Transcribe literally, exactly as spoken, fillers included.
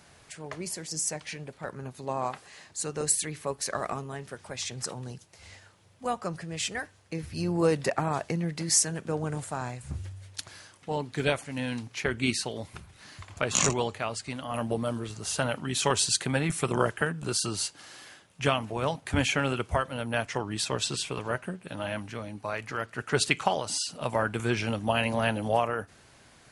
Natural Resources Section, Department of Law. So those three folks are online for questions only. Welcome, Commissioner. If you would uh, introduce Senate Bill one oh five. Well, good afternoon, Chair Giesel, Vice Chair Wielechowski, and honorable members of the Senate Resources Committee. For the record, this is John Boyle, Commissioner of the Department of Natural Resources, for the record, and I am joined by Director Christy Collis of our Division of Mining, Land, and Water